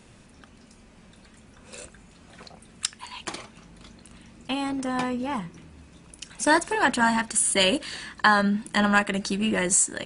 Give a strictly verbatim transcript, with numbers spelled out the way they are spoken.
I like it. And uh, yeah. So that's pretty much all I have to say. Um, and I'm not going to keep you guys like